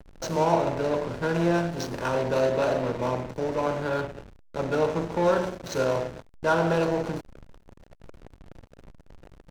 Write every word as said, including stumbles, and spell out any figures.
small umbilical hernia, just an outy belly button where mom pulled on her umbilical cord. So not a medical concern.